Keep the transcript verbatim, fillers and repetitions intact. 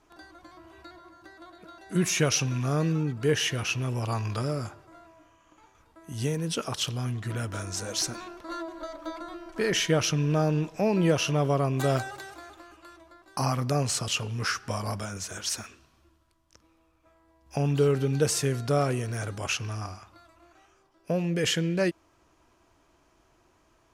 Üç yaşından beş yaşına varanda yenicə açılan gülə bənzərsən. Beş yaşından on yaşına varanda ardan saçılmış bara bənzərsən. On dördündə sevda yenər başına, on beşində